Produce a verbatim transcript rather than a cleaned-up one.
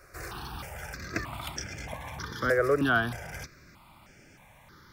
ไปกันรุ่นใหญ่